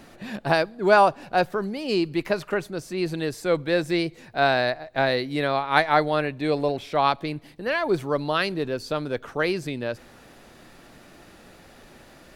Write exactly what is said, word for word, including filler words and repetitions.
Uh, well, uh, for me, because Christmas season is so busy, uh, uh, you know, I, I want to do a little shopping. And then I was reminded of some of the craziness